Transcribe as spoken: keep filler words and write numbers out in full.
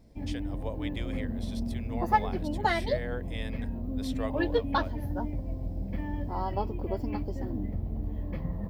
of what we do here is just to normalize, to share in the struggle of what. 아, 나도 그거 생각했었는데.